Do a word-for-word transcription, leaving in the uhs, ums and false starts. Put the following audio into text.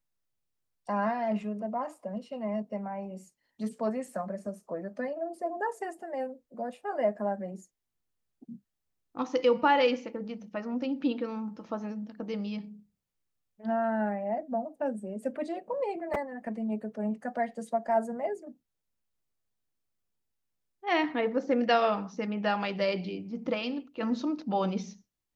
Ah, ajuda bastante, né? Ter mais disposição para essas coisas. Eu tô indo de segunda a sexta mesmo, igual eu te falei aquela vez. Nossa, eu parei, você acredita? Faz um tempinho que eu não tô fazendo academia. Ah, é bom fazer. Você podia ir comigo, né? Na academia que eu tô indo, fica perto da sua casa mesmo. É, aí você me dá, você me dá uma ideia de, de treino, porque eu não sou muito boa nisso.